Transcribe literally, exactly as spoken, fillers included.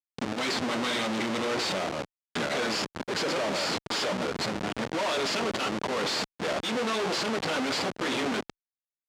I'm wasting my money on the humidor side. Because except on summits. Well, in the summertime, of course. Yeah. Even though in the summertime it's still pretty humid.